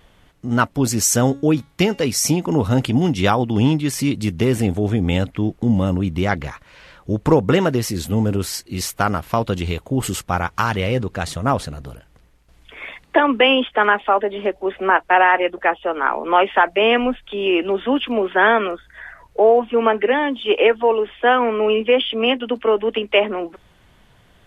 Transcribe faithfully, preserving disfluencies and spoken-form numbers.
na posição oitenta e cinco no ranking mundial do Índice de Desenvolvimento Humano, I D H. O problema desses números está na falta de recursos para a área educacional, senadora? Também está na falta de recursos na, para a área educacional. Nós sabemos que nos últimos anos houve uma grande evolução no investimento do produto interno